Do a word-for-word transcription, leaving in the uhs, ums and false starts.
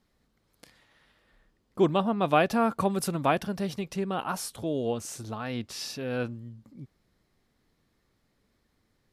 Gut, machen wir mal weiter. Kommen wir zu einem weiteren Technikthema. Astro Slide. Äh,